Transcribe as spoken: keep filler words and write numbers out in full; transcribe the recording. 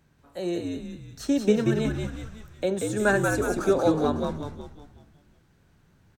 Ee, ki benim hani endüstri mühendisliği okuyor olmam